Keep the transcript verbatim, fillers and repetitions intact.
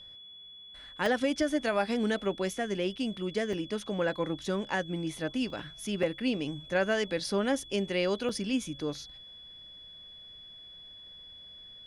A la fecha se trabaja en una propuesta de ley que incluya delitos como la corrupción administrativa, cibercrimen, trata de personas, entre otros ilícitos.